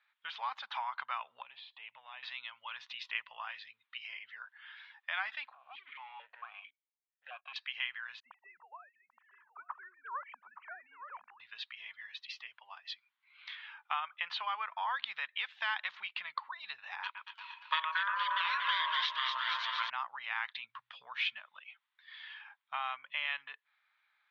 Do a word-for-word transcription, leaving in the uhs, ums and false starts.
There's lots of talk about what is stabilizing and what is destabilizing behavior. And I think we would all agree that this behavior is destabilizing. This behavior is destabilizing. Um, and so I would argue that if that, if we can agree to that, not reacting proportionately. Um, and